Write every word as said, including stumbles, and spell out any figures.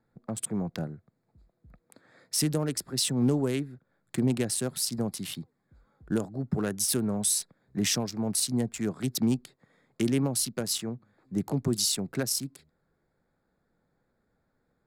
instrumentale. C'est dans l'expression no wave que Megasurf s'identifie. Leur goût pour la dissonance, les changements de signature rythmique et l'émancipation des compositions classiques